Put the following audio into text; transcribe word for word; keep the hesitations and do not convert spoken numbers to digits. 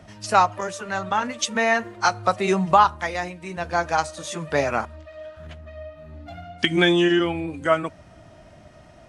sa personal management at pati yung back kaya hindi nagagastos yung pera? Tignan niyo yung gano'ng